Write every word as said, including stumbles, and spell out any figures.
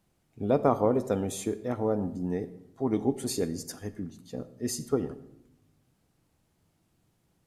La parole est à Monsieur Erwann Binet, pour le groupe socialiste, républicain et citoyen.